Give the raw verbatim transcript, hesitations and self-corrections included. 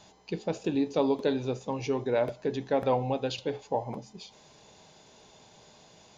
que facilita a localização geográfica de cada uma das performances.